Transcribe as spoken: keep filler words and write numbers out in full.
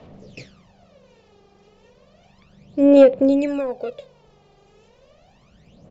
Нет, мне не могут.